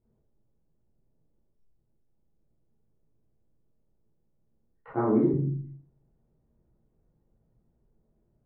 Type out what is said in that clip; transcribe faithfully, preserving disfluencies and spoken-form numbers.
Ah oui?